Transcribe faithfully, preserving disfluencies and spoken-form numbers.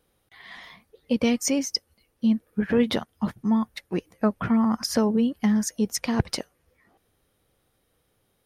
It existed in the region of March with Accra serving as its capital.